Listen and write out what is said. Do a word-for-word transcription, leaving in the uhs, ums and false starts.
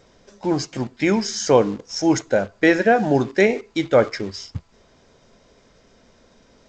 Constructius són fusta, pedra, morter i totxos.